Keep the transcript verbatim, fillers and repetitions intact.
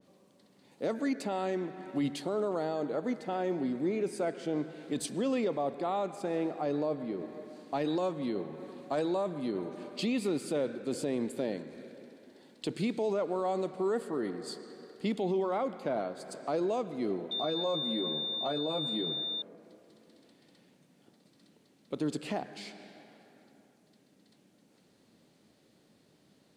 Every time we turn around, every time we read a section, it's really about God saying, I love you, I love you, I love you. Jesus said the same thing to people that were on the peripheries, people who were outcasts. I love you, I love you, I love you. But there's a catch.